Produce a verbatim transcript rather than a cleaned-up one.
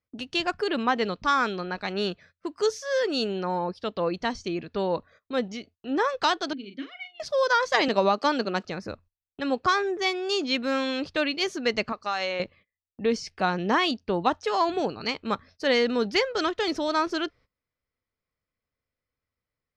月経が来るまでのターンの中に複数人の人といたしていると、まあ、じなんかあった時に誰に相談したらいいのか分かんなくなっちゃうんですよ。でも完全に自分一人で全て抱えるしかないとバッチは思うのね。まあそれもう全部の人に相談する